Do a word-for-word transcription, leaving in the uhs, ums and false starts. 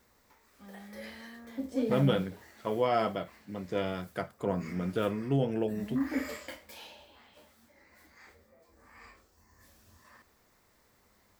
แล้วเหมือนเขาว่าแบบมันจะกัดกร่อนมันจะล่วงลงทุก